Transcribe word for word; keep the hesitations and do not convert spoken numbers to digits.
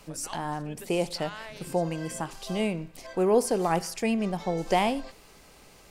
Um, theatre performing this afternoon. We're also live streaming the whole day.